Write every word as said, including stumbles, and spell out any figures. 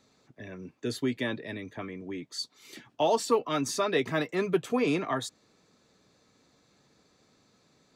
and this weekend and in coming weeks. Also on Sunday, kind of in between our